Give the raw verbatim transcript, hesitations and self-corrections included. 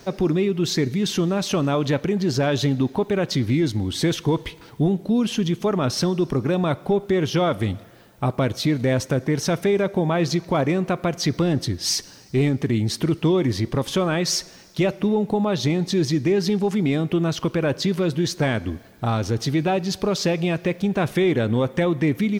Por meio do Serviço Nacional de Aprendizagem do Cooperativismo, SESCOP, um curso de formação do programa Cooper Jovem, a partir desta terça-feira com mais de quarenta participantes, entre instrutores e profissionais que atuam como agentes de desenvolvimento nas cooperativas do Estado. As atividades prosseguem até quinta-feira no Hotel De Ville